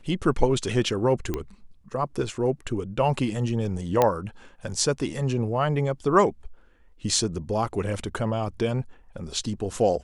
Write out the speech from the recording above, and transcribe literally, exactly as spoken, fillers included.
He proposed to hitch a rope to it, drop this rope to a donkey engine in the yard, and set the engine winding up the rope. He said the block would have to come out then, and the steeple fall.